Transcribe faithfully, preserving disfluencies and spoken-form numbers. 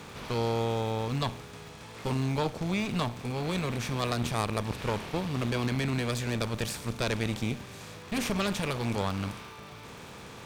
So... no. Con Goku Wii, no, con Goku Wii non riusciamo a lanciarla purtroppo. Non abbiamo nemmeno un'evasione da poter sfruttare per i ki. Riusciamo a lanciarla con Gohan.